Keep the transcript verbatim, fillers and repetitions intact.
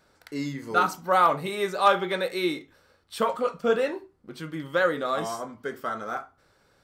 Evil. That's brown. He is either going to eat chocolate pudding, which would be very nice. Oh, I'm a big fan of that.